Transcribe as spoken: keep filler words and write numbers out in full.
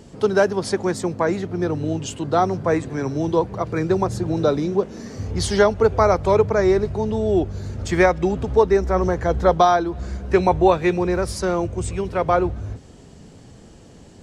A oportunidade de você conhecer um país de primeiro mundo, estudar num país de primeiro mundo, aprender uma segunda língua, isso já é um preparatório para ele quando tiver adulto poder entrar no mercado de trabalho, ter uma boa remuneração, conseguir um trabalho